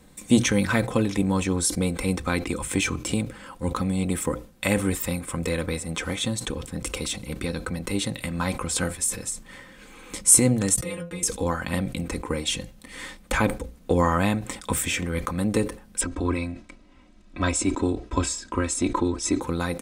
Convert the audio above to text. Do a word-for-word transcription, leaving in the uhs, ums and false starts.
featuring high-quality modules maintained by the official team or community for everything from database interactions to authentication, A P I documentation, and microservices. Seamless database O R M integration. Type O R M officially recommended, supporting MySQL, PostgreSQL, SQLite,